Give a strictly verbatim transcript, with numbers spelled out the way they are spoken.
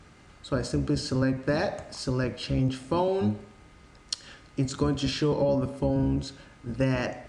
So I simply select that, select change phone. It's going to show all the phones that